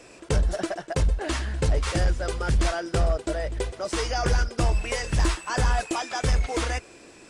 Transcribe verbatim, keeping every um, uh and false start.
Hay que desenmascarar dos o tres. No siga hablando mierda a la espalda de Burre.